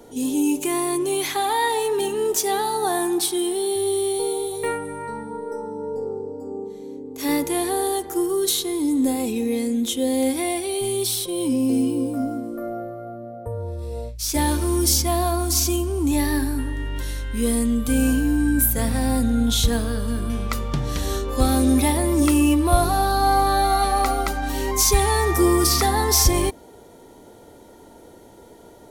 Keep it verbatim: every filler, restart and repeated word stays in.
一个女孩名叫婉君，她的故事耐人追寻。小小新娘缘定三生，恍然一梦，千古伤心。